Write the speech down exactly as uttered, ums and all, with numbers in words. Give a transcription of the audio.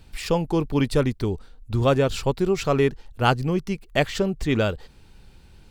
শিব শঙ্কর পরিচালিত দুহাজার সতেরো সালের রাজনৈতিক অ্যাকশন থ্রিলার